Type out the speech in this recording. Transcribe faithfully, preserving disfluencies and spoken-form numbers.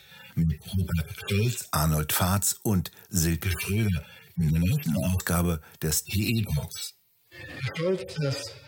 Mit Robert Stolz, Arnold Fahrz und Silke Schröder in der nächsten Ausgabe des T E-Talks. Herr Stolz, das